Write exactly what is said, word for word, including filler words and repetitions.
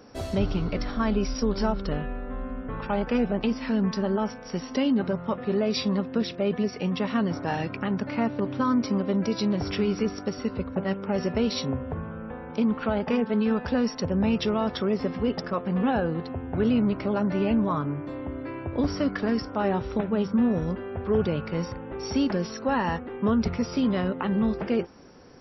making it highly sought after. Craigoven is home to the last sustainable population of bush babies in Johannesburg, and the careful planting of indigenous trees is specific for their preservation. In Craigoven you are close to the major arteries of Witkoppen Road, William Nicol and the N one. Also close by are Fourways Mall, Broadacres, Cedar Square, Monte Cassino and Northgate.